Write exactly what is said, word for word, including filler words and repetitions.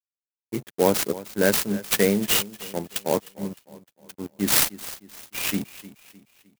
It was a pleasant change from talking to his sheep.